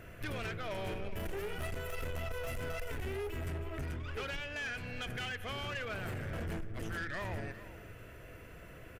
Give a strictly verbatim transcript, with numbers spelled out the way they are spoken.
Do you wanna go? To the land of California where I sure don't.